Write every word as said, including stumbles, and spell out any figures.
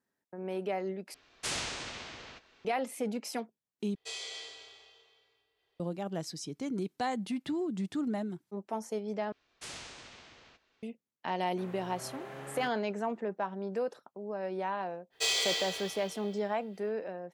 mais égale luxe, égale séduction. Et le regard de la société n'est pas du tout, du tout le même. On pense évidemment à la libération. C'est un exemple parmi d'autres où il euh, y a euh, cette association directe de euh,